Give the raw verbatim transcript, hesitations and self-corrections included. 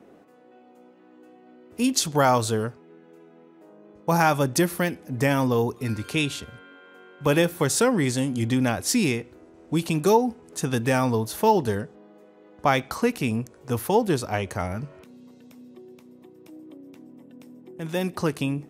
Each browser will have a different download indication, but if for some reason you do not see it, we can go to the downloads folder by clicking the folders icon and then clicking